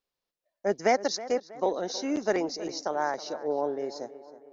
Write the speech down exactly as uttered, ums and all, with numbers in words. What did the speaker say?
It wetterskip wol in suveringsinstallaasje oanlizze.